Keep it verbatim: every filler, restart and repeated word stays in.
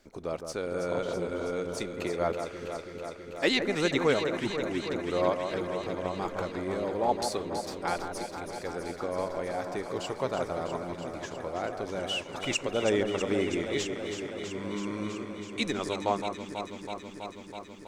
kudarc címkével. Egyébként az egyik olyan klubkultúra Európában a Maccabi, ahol abszolút árcikként kezelik a, a játékosokat, általában mindig sok a változás, a kispad elején, meg a végén is. Mm, idén azonban